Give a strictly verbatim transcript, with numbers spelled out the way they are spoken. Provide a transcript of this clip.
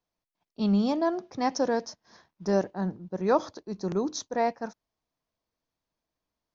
Ynienen knetteret der in berjocht út de lûdsprekker.